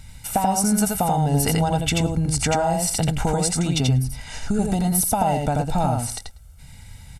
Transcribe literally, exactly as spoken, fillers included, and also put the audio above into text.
Thousands of farmers in one of Jordan's driest and poorest regions who have been inspired by the past.